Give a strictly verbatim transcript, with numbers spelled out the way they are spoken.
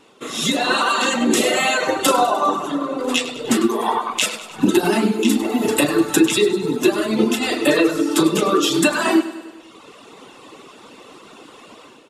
Я не то, но дай мне этот день, дай мне эту ночь, дай